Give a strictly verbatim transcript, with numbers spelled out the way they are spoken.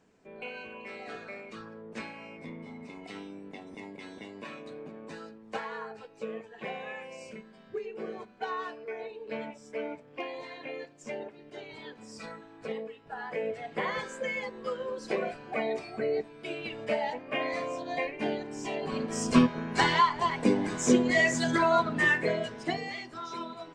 We will vibrate, it's the planetary dance. Everybody that has their moves would win with the red resonance. It's back, see there's a roll, America.